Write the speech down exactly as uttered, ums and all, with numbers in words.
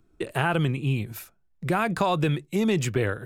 Adam and Eve. God called them image bearers.